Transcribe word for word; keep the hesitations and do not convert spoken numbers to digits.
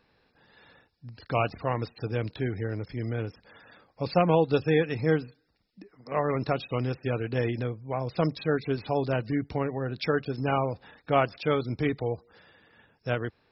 God's promise to them too here in a few minutes. Well, some hold the theory, here's, Arlen touched on this the other day, you know, while some churches hold that viewpoint where the church is now God's chosen people, that